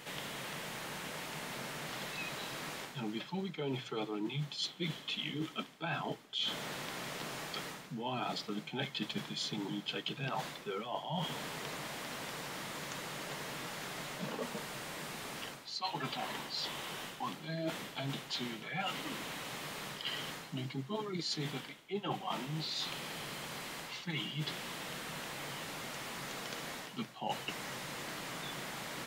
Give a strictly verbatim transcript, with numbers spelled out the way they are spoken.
Now, before we go any further, I need to speak to you about the wires that are connected to this thing when you take it out. There are solder tabs, one there and two there. And you can probably see that the inner ones feed the pod.